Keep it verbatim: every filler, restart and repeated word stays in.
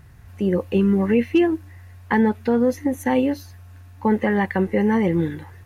En Murrayfield anotó dos ensayos contra la campeona del mundo.